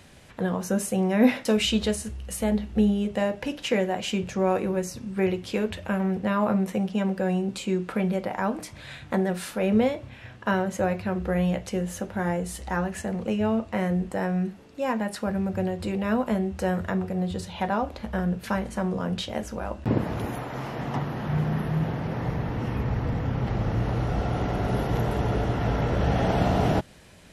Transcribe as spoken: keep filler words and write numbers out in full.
and also singer. So she just sent me the picture that she drew. It was really cute. Um, now I'm thinking I'm going to print it out and then frame it uh, so I can bring it to surprise Alex and Leo. And um, yeah, that's what I'm gonna do now. And uh, I'm gonna just head out and find some lunch as well.